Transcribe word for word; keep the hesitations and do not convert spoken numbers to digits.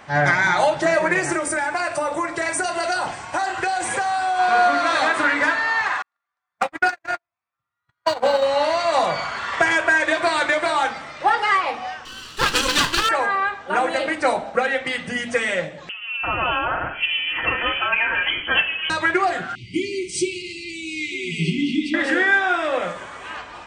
อ่าโอเควันนี้สนุกสนานมากขอบคุณแกงส้มแล้วก็ฮันเดอร์สโตนขอบคุณมากครับสวัสดีครับขอบคุณมากครับโอ้โหแต่แต่เดี๋ยวก่อนเดี๋ยวก่อนว่าไงจบเรายังไม่จบเรายังมีดีเจตามไปด้วยดีเจ